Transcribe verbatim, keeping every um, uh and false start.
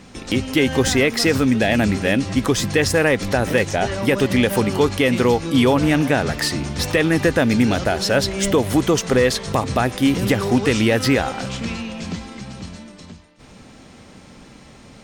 και είκοσι έξι εβδομήντα ένα μηδέν είκοσι τέσσερα επτά δέκα για το τηλεφωνικό κέντρο Ionian Galaxy. Στέλνετε τα μηνύματά σας στο βουτοσπρες παπάκι γιαχού τελεία τζι άρ.